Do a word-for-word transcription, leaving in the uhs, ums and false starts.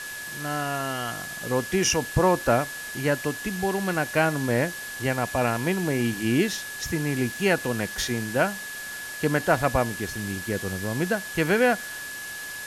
να ρωτήσω πρώτα για το τι μπορούμε να κάνουμε για να παραμείνουμε υγιείς στην ηλικία των εξήντα και μετά θα πάμε και στην ηλικία των εβδομήντα και βέβαια